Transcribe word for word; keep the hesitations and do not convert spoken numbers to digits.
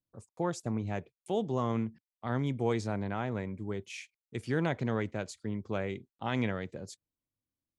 of course, then we had full-blown Army Boys on an Island, which if you're not going to write that screenplay, I'm going to write that.